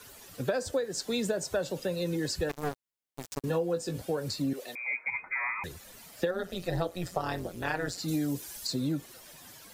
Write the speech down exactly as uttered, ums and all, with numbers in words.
The best way to squeeze that special thing into your schedule is to know what's important to you. And therapy can help you find what matters to you so you